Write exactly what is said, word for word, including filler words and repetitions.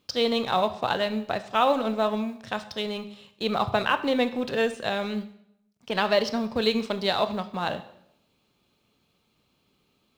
Training auch vor allem bei Frauen und warum Krafttraining eben auch beim Abnehmen gut ist. Ähm, genau, werde ich noch einen Kollegen von dir auch nochmal